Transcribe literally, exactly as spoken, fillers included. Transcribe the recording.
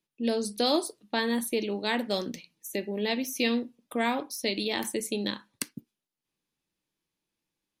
Los dos van hacia el lugar donde, según la visión, Crow sería asesinado.